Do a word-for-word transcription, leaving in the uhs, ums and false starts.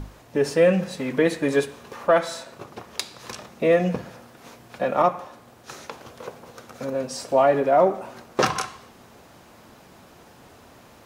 this in. So you basically just press in and up and then slide it out.